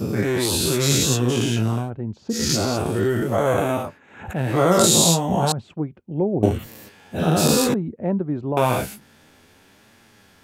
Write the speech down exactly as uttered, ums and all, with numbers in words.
nineteen sixty-nine. And My Sweet Lord. And at the early end of his life,